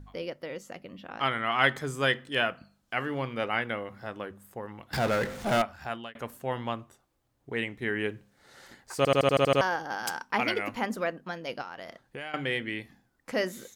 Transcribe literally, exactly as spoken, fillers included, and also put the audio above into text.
they get their second shot. I don't know. I because like yeah, everyone that I know had like four had a uh, had like a four month waiting period. So uh, I, I think it know. depends where when they got it. Yeah, maybe. Because